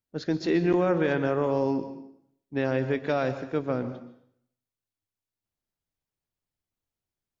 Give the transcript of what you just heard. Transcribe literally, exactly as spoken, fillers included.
Oes gen ti unrhyw arian ar ôl neu ai fe gaeth y gyfan?